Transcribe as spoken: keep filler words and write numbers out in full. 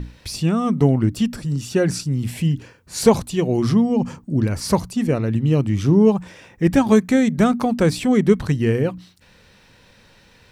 égyptien dont le titre initial signifie « sortir au jour » ou « la sortie vers la lumière du jour » est un recueil d'incantations et de prières